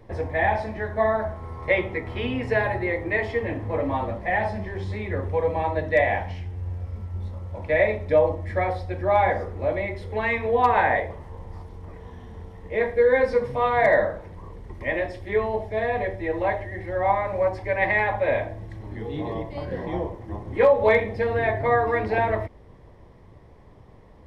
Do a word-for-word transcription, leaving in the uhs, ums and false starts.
As a passenger car, take the keys out of the ignition and put them on the passenger seat or put them on the dash. Okay? Don't trust the driver. Let me explain why. If there is a fire and it's fuel fed, if the electrics are on, what's going to happen? You'll wait until that car runs out of